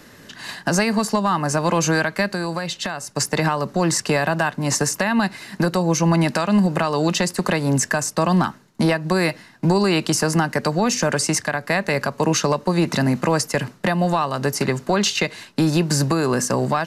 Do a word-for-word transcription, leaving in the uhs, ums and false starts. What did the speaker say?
За його словами, за ворожою ракетою увесь час спостерігали польські радарні системи. До того ж, у моніторингу брала участь українська сторона. Якби були якісь ознаки того, що російська ракета, яка порушила повітряний простір, прямувала до цілі в Польщі, її б збили, зауважив